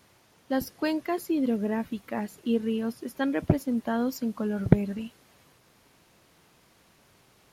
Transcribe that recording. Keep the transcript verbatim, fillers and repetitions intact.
Las cuencas hidrográficas y ríos están representados en color verde.